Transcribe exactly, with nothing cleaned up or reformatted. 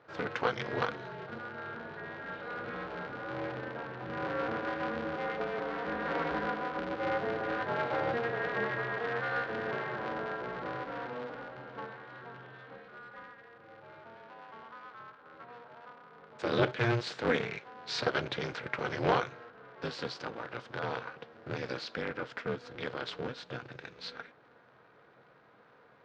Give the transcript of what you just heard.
through twenty-one. Philippians three, seventeen through twenty-one. This is the word of God. May the Spirit of truth give us wisdom and insight.